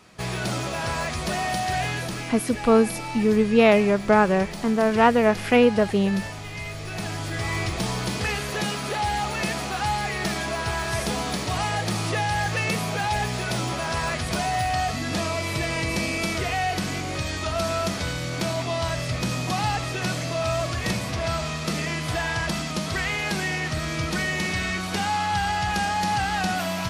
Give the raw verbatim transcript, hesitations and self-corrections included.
I suppose you revere your brother and are rather afraid of him.